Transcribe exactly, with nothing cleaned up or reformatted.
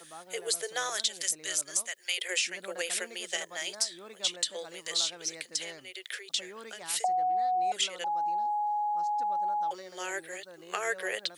It was the knowledge of this business that made her shrink away from me that night when she told me that she was a contaminated creature, unfit. Oh, she had, oh, Margaret, Margaret,